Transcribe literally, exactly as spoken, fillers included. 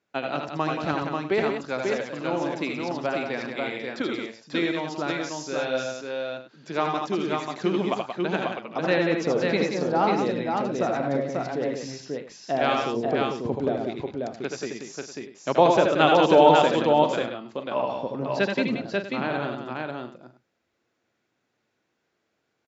att man kan bättra sig för någonting som verkligen är tufft. Det är någon slags äh, dramaturgisk kurva. Ja, det är lite så. Det finns en anledning till att American Strix är så populär. Precis, precis. Jag har bara sett den här fotoavscenen från den. Har du sett filmen? Nej, det har jag inte.